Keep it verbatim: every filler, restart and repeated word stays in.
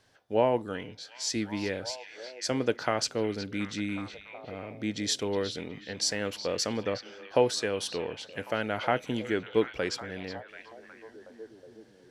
Walgreens, C V S, some of the Costco's and B G, uh, B G stores and, and Sam's Club, some of the wholesale stores, and find out how can you get book placement in there.